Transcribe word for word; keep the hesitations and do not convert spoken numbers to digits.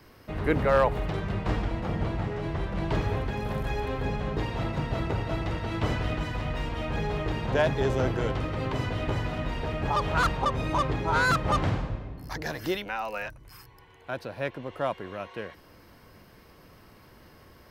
Good girl. That is a good. I gotta get him out of that. That's a heck of a crappie right there.